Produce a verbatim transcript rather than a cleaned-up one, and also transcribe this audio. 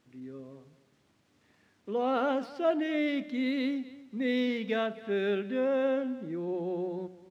diyor. Lassaniki niga földön jó.